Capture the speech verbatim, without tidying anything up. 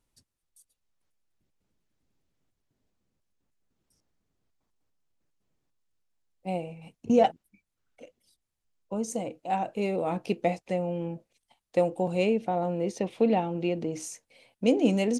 É, e a- pois é, a- eu aqui perto tem um, tem um correio falando nisso, eu fui lá um dia desse. Menina, eles